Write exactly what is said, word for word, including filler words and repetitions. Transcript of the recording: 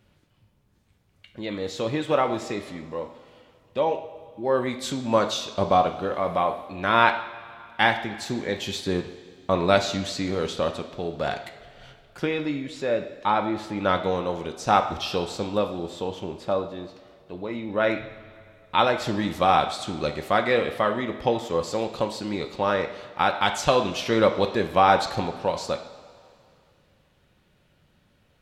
Yeah, man. So here's what I would say for you, bro. Don't worry too much about a girl, about not acting too interested unless you see her start to pull back. Clearly, you said obviously not going over the top, which shows some level of social intelligence. The way you write, I like to read vibes too. Like if I get, if I read a post or someone comes to me, a client, I, I tell them straight up what their vibes come across like.